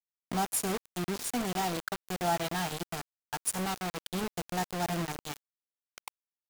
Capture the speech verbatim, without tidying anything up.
Batzuk ibiltzen dira helikopteroarena egiten, atzamarrarekin teklatuaren gainean.